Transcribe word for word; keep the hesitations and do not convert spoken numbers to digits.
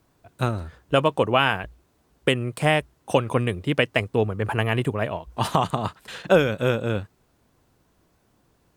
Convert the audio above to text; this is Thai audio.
แล้วปรากฏว่าเป็นแค่คนคนหนึ่งที่ไปแต่งตัวเหมือนเป็นพนักงานที่ถูกไล่ออกเออเออเออ